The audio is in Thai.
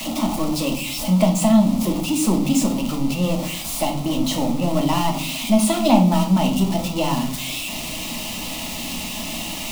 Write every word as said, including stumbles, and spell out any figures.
ที่ทำโปรเจกต์ทั้งการสร้างตึกที่สูงที่สุดในกรุงเทพการเปลี่ยนโฉมเยาวราชและสร้างแลนด์มาร์คใหม่ที่พัทยา